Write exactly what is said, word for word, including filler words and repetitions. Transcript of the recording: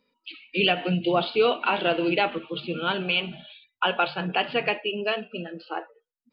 i la puntuació es reduirà proporcionalment al percentatge que tinguen finançat.